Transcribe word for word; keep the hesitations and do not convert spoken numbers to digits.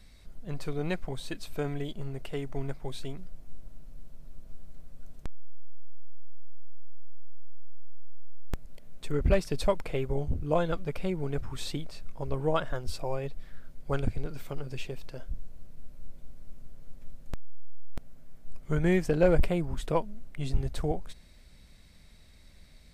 until the nipple sits firmly in the cable nipple seat. To replace the top cable, line up the cable nipple seat on the right hand side when looking at the front of the shifter. Remove the lower cable stop using the Torx.